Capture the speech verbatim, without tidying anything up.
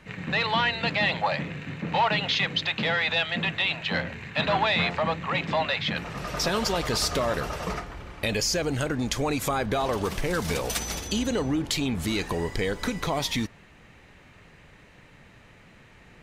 They line the gangway, boarding ships to carry them into danger and away from a grateful nation. Sounds like a starter. And a seven hundred twenty-five dollar repair bill. Even a routine vehicle repair could cost you